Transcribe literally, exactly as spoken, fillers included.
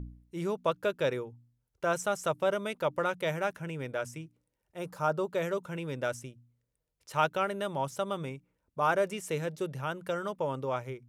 इहो पक करियो त असां सफ़र में कपड़ा कहिड़ा खणी वेंदासीं ऐं खाधो कहिड़ो खणी वेंदासीं, छाकाणि इन मौसम में ॿार जी सिहत जो ध्यान करणो पवंदो आहे।